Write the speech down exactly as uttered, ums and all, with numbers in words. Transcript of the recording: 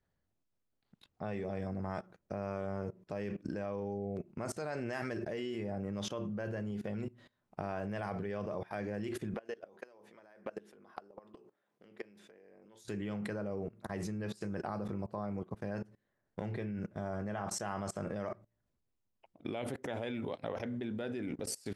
ايوه ايوه انا معاك. آه طيب لو مثلا نعمل اي يعني نشاط بدني فاهمني، آه نلعب رياضة او حاجة ليك في البدل او كده، وفي ملاعب بدل في المحل برضو. ممكن في نص اليوم كده لو عايزين نفصل من القعدة في المطاعم والكافيهات، ممكن آه نلعب ساعة مثلا، ايه رأيك؟ لا، فكرة حلوة، أنا بحب البادل بس